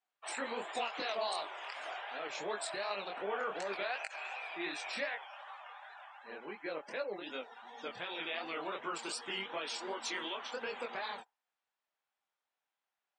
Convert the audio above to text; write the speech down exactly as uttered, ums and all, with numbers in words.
Strumus fought that off. Now Schwartz down in the corner. Horvat is checked. And we've got a penalty. The, the penalty to Adler. What a burst of speed by Schwartz here. Looks to make the pass.